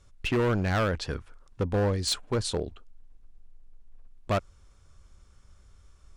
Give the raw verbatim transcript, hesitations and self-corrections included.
Pure narrative, the boys whistled. But